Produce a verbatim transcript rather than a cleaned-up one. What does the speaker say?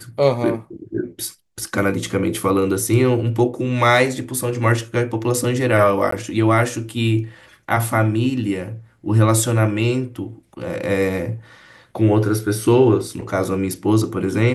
Aham. ps- Psicanaliticamente falando assim, um pouco mais de pulsão de morte que a população em geral, eu acho. E eu acho que a família, o relacionamento é, é, com outras pessoas, no caso a minha esposa, por exemplo,